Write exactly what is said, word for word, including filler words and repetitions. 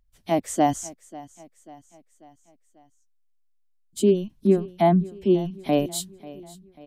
excess, G U M P H